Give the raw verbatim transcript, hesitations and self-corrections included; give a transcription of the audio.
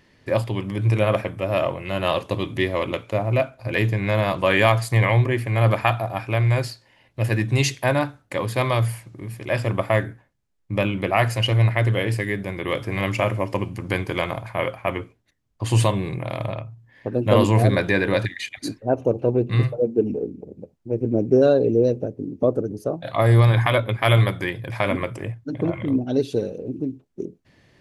اخطب البنت اللي انا بحبها او ان انا ارتبط بيها ولا بتاع. لا، لقيت ان انا ضيعت سنين عمري في ان انا بحقق احلام ناس ما فادتنيش انا كأسامة في, في الاخر بحاجة. بل بالعكس، انا شايف ان حياتي بائسة جدا دلوقتي، ان انا مش عارف ارتبط بالبنت اللي انا حابب حابب. خصوصا آه، طب ان انت انا مش ظروفي عارف المادية دلوقتي مش مش احسن. عارف ترتبط أمم. بسبب ال- ال- الحاجات المادية اللي هي بتاعت الفترة دي، صح؟ ايوه، الحالة الحالة المادية الحالة المادية انت ممكن يعني. معلش، ممكن